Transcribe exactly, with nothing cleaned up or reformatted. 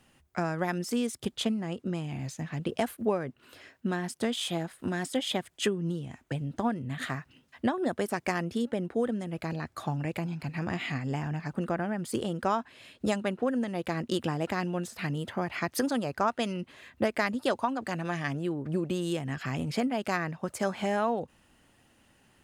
เอ่อ Ramsay's Kitchen Nightmares นะคะ The F Word MasterChef MasterChef Junior เป็นต้นนะคะนอกเหนือไปจากการที่เป็นผู้ดำเนินรายการหลักของรายการแข่งขันทำอาหารแล้วนะคะคุณกอร์ดอน แรมซี่เองก็ยังเป็นผู้ดำเนินรายการอีกหลายรายการบนสถานีโทรทัศน์ซึ่งส่วนใหญ่ก็เป็นรายการที่เกี่ยวข้องกับการทำอาหารอยู่อยู่ดีอะนะคะอย่างเช่นรายการ Hotel Hell